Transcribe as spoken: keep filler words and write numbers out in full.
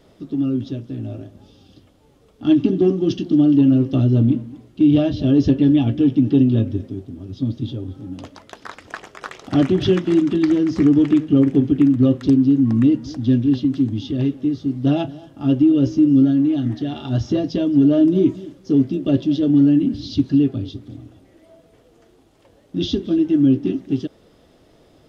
तो तुम्हाला विचारता येणार आहे. आणखीन दोन गोष्टी तुम्हाला देणार होतो आज आम्ही, की या शाळेसाठी आम्ही अटल टिंकरिंग लॅब देतोय तुम्हाला संस्थेच्या वतीने. Artificial intelligence, robotic, cloud computing, block chain जे नेक्स्ट जनरेशनचे विषय आहेत ते सुद्धा आदिवासी मुलांनी, आमच्या आस्याच्या मुलांनी, चौथी पाचवीच्या मुलांनी शिकले पाहिजे. तुम्हाला निश्चितपणे ते मिळतील. त्याच्या